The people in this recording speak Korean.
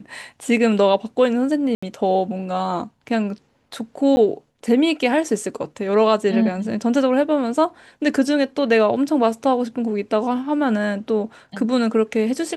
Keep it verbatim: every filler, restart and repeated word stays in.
지금 너가 받고 있는 선생님이 더 뭔가 그냥 좋고 재미있게 할 수 있을 것 같아. 여러 가지를 그냥 음, 전체적으로 해보면서. 근데 그중에 또 내가 엄청 마스터하고 싶은 곡이 있다고 하- 하면은 또 음, 그분은 그렇게 해주실